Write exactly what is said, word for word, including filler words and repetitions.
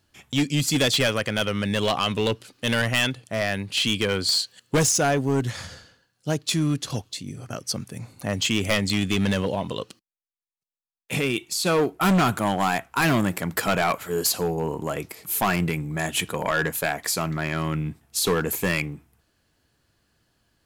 You you see that she has like another manila envelope in her hand, and she goes, Wes, I would like to talk to you about something. And she hands you the manila envelope. Hey, so I'm not gonna lie, I don't think I'm cut out for this whole, like, finding magical artifacts on my own sort of thing.